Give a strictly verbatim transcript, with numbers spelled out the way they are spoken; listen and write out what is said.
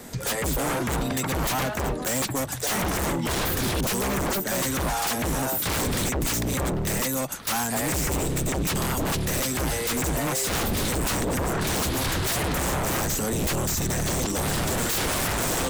Thanks for a little nigga hard to bankrupt. Thanks for a little bag of nigga, this nigga dago. My nigga, you know I'm a dago. I'm a shot, nigga. Shorty, you don't see that halo.